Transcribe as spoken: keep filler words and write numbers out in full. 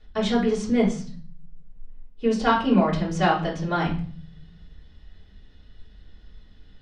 I shall be dismissed. He was talking more to himself than to Mike.